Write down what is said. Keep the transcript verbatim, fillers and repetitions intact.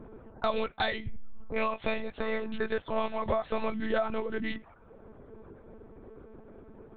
I want I, you know what I'm saying? Saying this song about some of you, y'all know what it is.